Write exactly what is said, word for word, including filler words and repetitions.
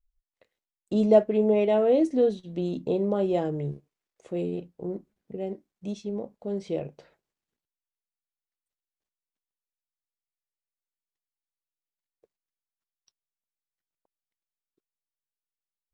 Y la primera vez los vi en Miami. Fue un grandísimo concierto.